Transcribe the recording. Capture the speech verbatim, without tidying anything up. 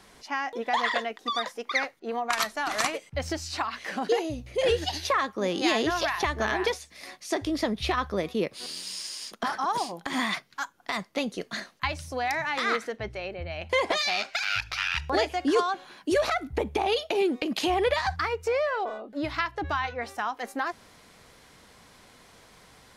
Chat, you guys are gonna keep our secret? You won't rat us out, right? It's just chocolate. Yeah, it's just chocolate. Yeah, yeah it's no just rats, chocolate. No I'm rats. just sucking some chocolate here. Uh, oh. Uh, uh, uh, thank you. I swear I ah. used a bidet today. Okay. What Wait, is it you, called? You have bidet in, in Canada? I do. You have to buy it yourself. It's not